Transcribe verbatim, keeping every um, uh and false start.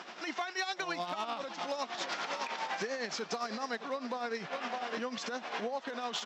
And he found the angle, he can, but it's blocked. It's a dynamic run by the youngster. Walker now